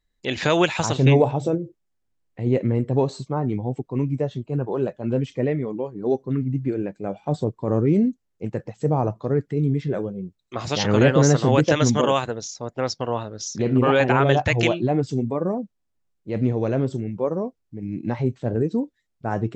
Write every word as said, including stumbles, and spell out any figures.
الفاول حصل عشان هو فين؟ حصل. هي ما انت بص اسمعني، ما هو في القانون الجديد، عشان كده بقول لك انا ده مش كلامي والله، هو القانون الجديد بيقول لك لو حصل قرارين انت بتحسبها على القرار التاني مش الاولاني. ما حصلش يعني قرارين وليكن انا اصلا، هو شدتك اتلمس من مره بره. واحده بس، هو اتلمس مره واحده بس، يا ابني لا، الولد لا لا عمل لا، هو تاكل. لمسه من بره. يا ابني هو لمسه من بره من ناحيه فخدته. بعد